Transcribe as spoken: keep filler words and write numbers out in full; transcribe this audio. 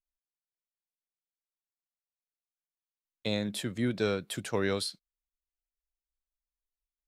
And to view the tutorials